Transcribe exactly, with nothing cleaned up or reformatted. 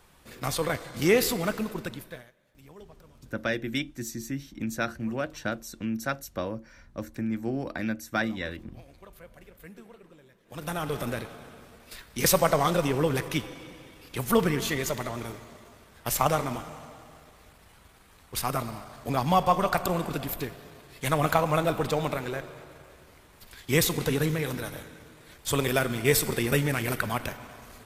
நான் சொல்றேன் இயேசு உனக்குன்னு கொடுத்த gift. Dabei bewegte sie sich in Sachen Wortschatz und Satzbau auf dem Niveau einer Zweijährigen. ஏசப்பாட்ட வாங்குறது எவ்வளவு லக்கி, எவ்வளவு பெரிய விஷயம் ஏசப்பாட்ட வாங்குறது. அது சாதாரணமா ஒரு சாதாரணமா உங்க அம்மா அப்பா கூட கர்த்தர் உனக்கு கொடுத்த gift. ஏன்னா உனக்காக முழங்கால் போட்டு ஜெபம் பண்றாங்கல்ல. இயேசு கொடுத்த எதையுமே இழந்துறாத. சொல்லுங்க எல்லாருமே, இயேசு கொடுத்த எதையுமே நான் இழக்க மாட்டேன்.